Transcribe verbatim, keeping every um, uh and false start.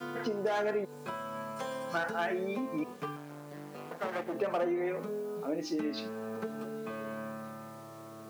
ചിന്താഗതി ഈ കുറ്റം പറയുകയോ അവന് ശേഷം